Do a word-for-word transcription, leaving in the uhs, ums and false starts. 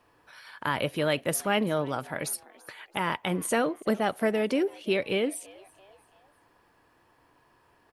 Uh, if you like this one, you'll love hers. Uh, and so, without further ado, here is